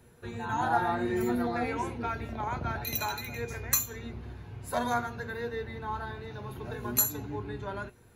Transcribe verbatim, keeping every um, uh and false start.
नारायणी नमस्ते ओम काली महाकाली काली के परमेश्वरी सर्वानंद करे देवी नारायणी नमस्ते माता चिंतपूर्णी ज्वाला